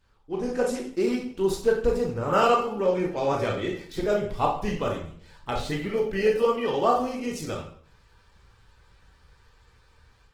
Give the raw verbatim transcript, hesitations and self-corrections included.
ওদের কাছে এই টোস্টারটা যে নানা রকম রঙের পাওয়া যাবে সেটা আমি ভাবতেই পারিনি, আর সেগুলো পেয়ে তো আমি অবাক হয়ে গিয়েছিলাম।